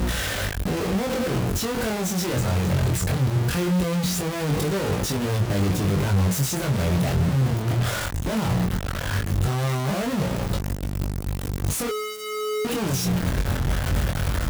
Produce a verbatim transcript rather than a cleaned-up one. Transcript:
もう特に中華の寿司屋さんあるじゃないですか、回転してないけど注文いっぱいできるあの寿司三昧みたいなのはああでもそういう気持ち